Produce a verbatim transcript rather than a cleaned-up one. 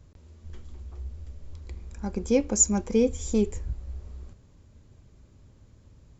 а где посмотреть хит